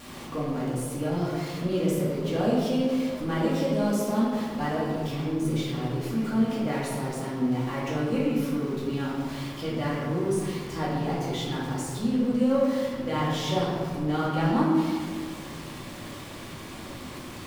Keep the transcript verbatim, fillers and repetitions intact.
گنبد سیاه میرسه به جایی که ملک داستان برای کنیزش تعریف میکنه که در سرزمین عجایبی فرود میاد که در روز طبیعتش نفسگیر بوده و در شب ناگهان